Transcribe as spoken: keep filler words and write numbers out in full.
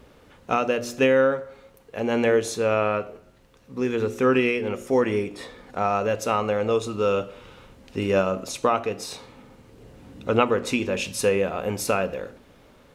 uh, that's there, and then there's uh, I believe there's a thirty-eight and a forty-eight uh, that's on there, and those are the the uh, sprockets, a number of teeth I should say, uh, inside there.